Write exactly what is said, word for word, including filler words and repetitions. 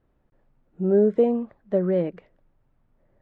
Moving the rig.